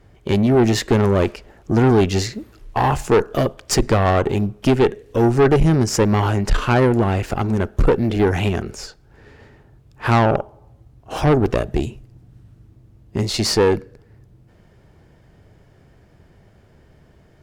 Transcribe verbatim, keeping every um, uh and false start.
and you are just going to like literally just offer it up to God and give it over to him and say, my entire life I'm going to put into your hands, how hard would that be? And she said,